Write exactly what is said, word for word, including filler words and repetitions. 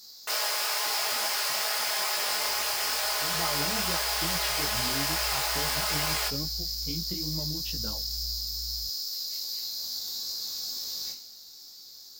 Um balão de ar quente vermelho aterra em um campo entre uma multidão.